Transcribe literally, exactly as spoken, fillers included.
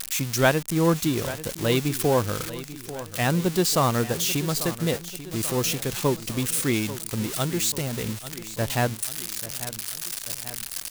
She dreaded the ordeal that lay before her, and the dishonor that she must admit before she could hope to be freed from the understanding that had